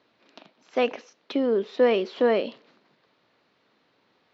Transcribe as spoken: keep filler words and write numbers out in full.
six two 岁岁